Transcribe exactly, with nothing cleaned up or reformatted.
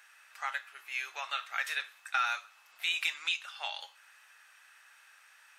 product review. Well, not a product. I did a uh, vegan meat haul.